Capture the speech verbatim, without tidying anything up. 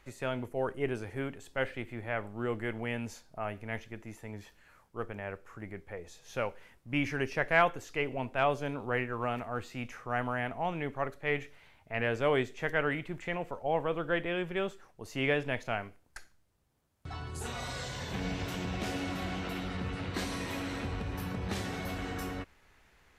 sailing before, it is a hoot, especially if you have real good winds. Uh, you can actually get these things ripping at a pretty good pace. So be sure to check out the Skate one thousand Ready to Run R C Trimaran on the new products page. And as always, check out our YouTube channel for all of our other great daily videos. We'll see you guys next time.